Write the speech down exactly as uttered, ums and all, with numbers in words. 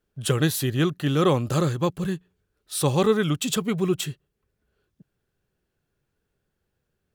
ଜଣେ serial killer ଅନ୍ଧାର ହେବା ପରେ ସହରରେ ଲୁଚିଛପି ବୁଲୁଛି ।